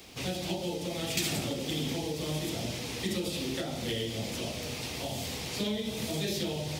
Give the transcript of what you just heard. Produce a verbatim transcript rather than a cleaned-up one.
但是透过中央市场的建议，透过中央市场去做修改的动作，哦，所以我在想，